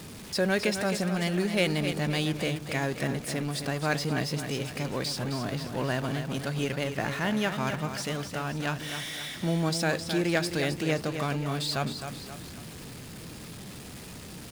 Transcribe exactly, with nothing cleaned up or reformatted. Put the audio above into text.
Se on oikeastaan semmoinen lyhenne, mitä mä itse käytän, että semmoista ei varsinaisesti ehkä voi sanoa edes olevan, että niitä on hirveän vähän ja harvakseltaan. Ja muun muassa kirjastojen tietokannoissa